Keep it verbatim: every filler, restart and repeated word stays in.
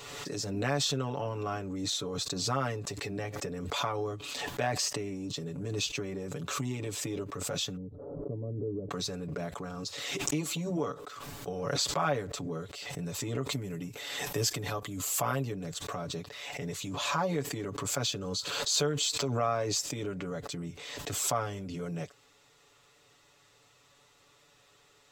is a national online resource designed to connect and empower backstage and administrative and creative theater professionals from underrepresented backgrounds. If you work or aspire to work in the theater community, this can help you find your next project. And if you hire theater professionals, search the Rise Theater Directory to find your next